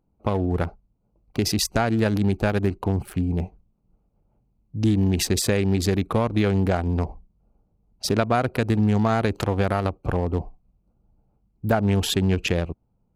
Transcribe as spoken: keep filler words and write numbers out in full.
paura, che si staglia al limitare del confine. Dimmi se sei misericordia o inganno, se la barca del mio mare troverà l'approdo. Dammi un segno certo.